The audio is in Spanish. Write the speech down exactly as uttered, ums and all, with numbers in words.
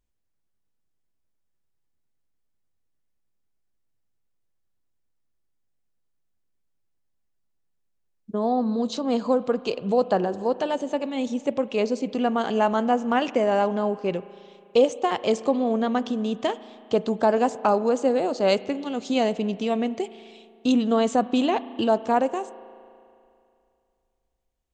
No, mucho mejor porque bótalas, bótalas esa que me dijiste porque eso si tú la, ma- la mandas mal te da un agujero. Esta es como una maquinita que tú cargas a U S B, o sea, es tecnología definitivamente, y no esa pila, la cargas